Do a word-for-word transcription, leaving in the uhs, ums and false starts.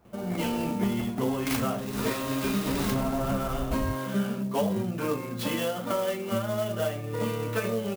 những vì tôi ngại bên ta con đường chia hai ngã đành cánh